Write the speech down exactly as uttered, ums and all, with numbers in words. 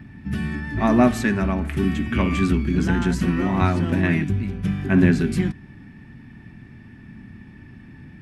I love seeing that old footage of Cold Jizzle because they're just a wild band, and there's a